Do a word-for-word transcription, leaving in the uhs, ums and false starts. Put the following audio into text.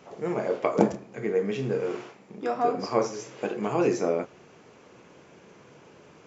you know my apartment okay like imagine the the my house is my house is a